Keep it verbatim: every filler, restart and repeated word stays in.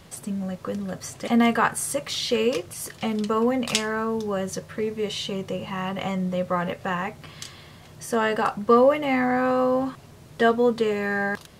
liquid lipstick, and I got six shades, and Bow and Arrow was a previous shade they had and they brought it back. So I got Bow and Arrow, Double Dare,